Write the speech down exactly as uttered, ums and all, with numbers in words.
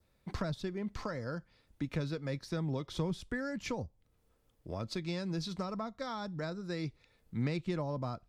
impressive in prayer because it makes them look so spiritual. Once again, this is not about God. Rather, they make it all about